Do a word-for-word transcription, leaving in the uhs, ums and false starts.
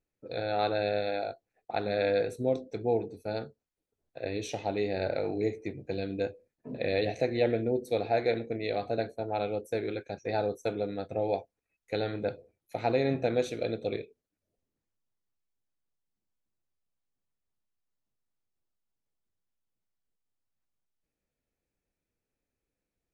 آه، على على سمارت بورد، فاهم؟ آه، يشرح عليها ويكتب الكلام ده. آه، يحتاج يعمل نوتس ولا حاجة، ممكن يبعتها لك، فاهم؟ على الواتساب، يقول لك هتلاقيها على الواتساب لما تروح، الكلام ده. فحاليا انت ماشي بأنهي طريقة؟